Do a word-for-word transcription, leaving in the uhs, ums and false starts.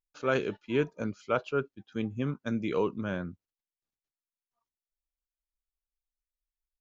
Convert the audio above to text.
A butterfly appeared and fluttered between him and the old man.